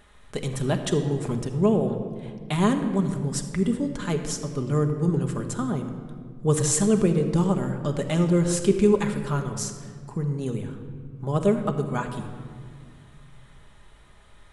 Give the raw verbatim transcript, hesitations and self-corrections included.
The intellectual movement in Rome, and one of the most beautiful types of the learned woman of her time, was a celebrated daughter of the elder Scipio Africanus, Cornelia, mother of the Gracchi.